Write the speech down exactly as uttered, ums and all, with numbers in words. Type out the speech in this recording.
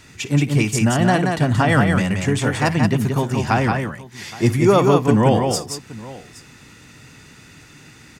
which indicates nine out of ten hiring managers are having difficulty hiring. If you have open roles,